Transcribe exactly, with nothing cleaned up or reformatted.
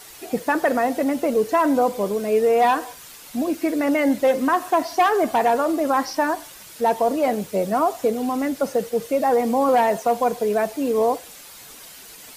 que están permanentemente luchando por una idea muy firmemente, más allá de para dónde vaya la corriente, ¿no? Si en un momento se pusiera de moda el software privativo,